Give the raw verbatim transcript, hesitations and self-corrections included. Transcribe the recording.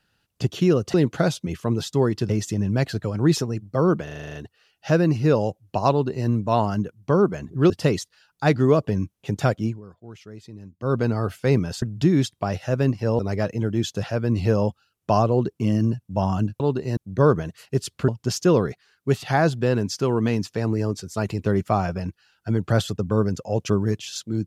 tequila really impressed me, from the story to the tasting in Mexico. And recently, bourbon, Heaven Hill bottled in bond bourbon, really taste. I grew up in Kentucky, where horse racing and bourbon are famous, produced by Heaven Hill. And I got introduced to Heaven Hill bottled in bond, bottled in bourbon. It's a distillery, which has been and still remains family owned since nineteen thirty-five. And I'm impressed with the bourbon's ultra rich, smooth